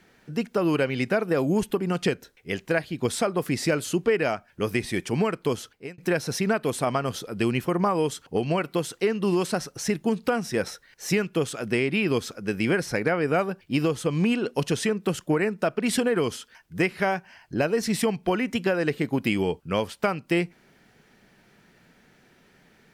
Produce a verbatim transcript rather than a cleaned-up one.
Dictadura militar de Augusto Pinochet. El trágico saldo oficial supera los dieciocho muertos, entre asesinatos a manos de uniformados o muertos en dudosas circunstancias, cientos de heridos de diversa gravedad y dos mil ochocientos cuarenta prisioneros, deja la decisión política del Ejecutivo. No obstante,